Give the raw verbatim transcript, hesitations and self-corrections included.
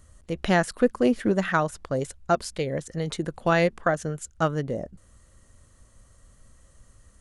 They passed quickly through the house place upstairs and into the quiet presence of the dead.